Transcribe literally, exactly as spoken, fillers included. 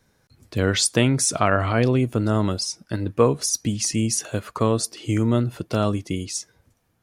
Their stings are highly venomous, and both species have caused human fatalities.